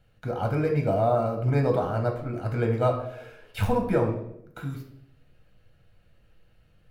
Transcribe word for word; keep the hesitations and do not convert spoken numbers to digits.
그 아들내미가 눈에 넣어도 안 아플 아들내미가 현우병 그